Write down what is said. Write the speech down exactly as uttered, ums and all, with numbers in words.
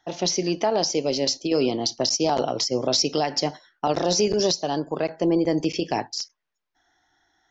Per facilitar la seva gestió i en especial el seu reciclatge, els residus estaran correctament identificats.